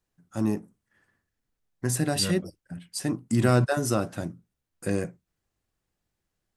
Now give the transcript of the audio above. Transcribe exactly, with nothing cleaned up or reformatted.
Hani mesela şey Yani derler, sen iraden zaten e,